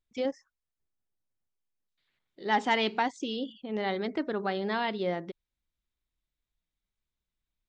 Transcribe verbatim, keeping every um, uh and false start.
Dios. Las arepas sí, generalmente, pero hay una variedad de...